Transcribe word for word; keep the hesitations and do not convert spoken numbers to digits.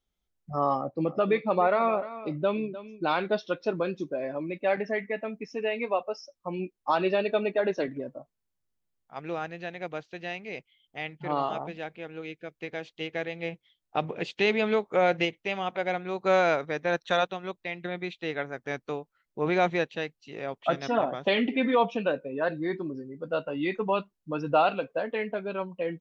हाँ, तो मतलब एक हमारा एकदम प्लान का स्ट्रक्चर बन चुका है। हमने क्या डिसाइड किया था, हम किससे जाएंगे वापस, हम आने जाने का हमने क्या डिसाइड किया था। हम लोग आने जाने का बस से जाएंगे। एंड फिर वहां पे हाँ। जाके हम लोग एक हफ्ते का स्टे करेंगे। अब स्टे भी हम लोग अ, देखते हैं वहां पे, अगर हम लोग वेदर अच्छा रहा तो हम लोग टेंट में भी स्टे कर सकते हैं, तो वो भी काफी अच्छा एक ऑप्शन है अच्छा, अपने पास। टेंट के भी ऑप्शन रहते हैं यार, ये तो मुझे नहीं पता था, ये तो बहुत मजेदार लगता है टेंट, अगर हम टेंट